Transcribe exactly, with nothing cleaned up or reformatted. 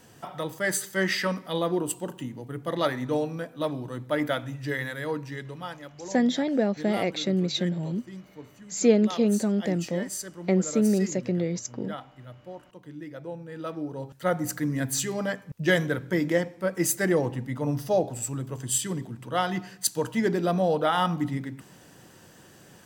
dal fast fashion al lavoro sportivo, per parlare di donne, lavoro e parità di genere. Oggi e domani a Bologna, Sunshine Welfare Action Mission Home, Sian King Tong Temple, and Singming Secondary School. Il rapporto che lega donne e lavoro tra discriminazione, gender pay gap e stereotipi, con un focus sulle professioni culturali, sportive e della moda, ambiti che